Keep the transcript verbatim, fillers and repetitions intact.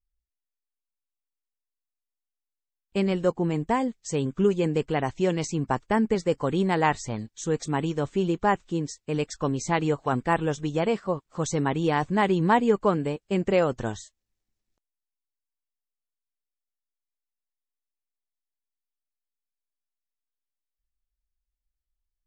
En el documental, se incluyen declaraciones impactantes de Corina Larsen, su exmarido Philip Atkins, el excomisario Juan Carlos Villarejo, José María Aznar y Mario Conde, entre otros.